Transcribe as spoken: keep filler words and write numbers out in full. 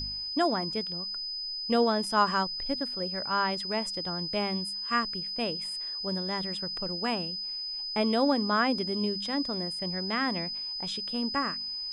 No one did look. No one saw how pitifully her eyes rested on Ben's happy face when the letters were put away, and no one minded the new gentleness in her manner as she came back.